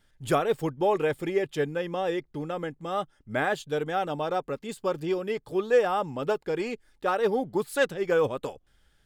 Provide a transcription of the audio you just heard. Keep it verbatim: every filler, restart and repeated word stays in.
જ્યારે ફૂટબોલ રેફરીએ ચેન્નઈમાં એક ટુર્નામેન્ટમાં મેચ દરમિયાન અમારા પ્રતિસ્પર્ધીઓની ખુલ્લેઆમ મદદ કરી ત્યારે હું ગુસ્સે થઈ ગયો હતો.